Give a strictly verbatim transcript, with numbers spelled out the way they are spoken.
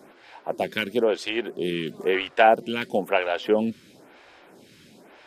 Atacar, quiero decir, eh, evitar la conflagración